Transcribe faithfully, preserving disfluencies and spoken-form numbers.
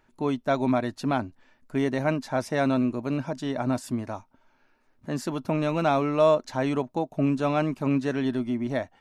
고 있다고 말했지만 그에 대한 자세한 언급은 하지 않았습니다. 펜스 부통령은 아울러 자유롭고 공정한 경제를 이루기 위해